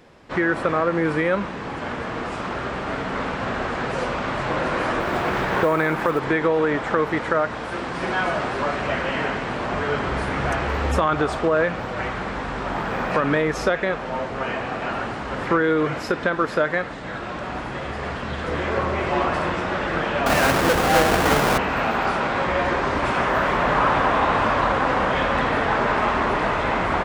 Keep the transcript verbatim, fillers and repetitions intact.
Peter Sonata Museum. Going in for the big old trophy truck. It's on display from May second through September second.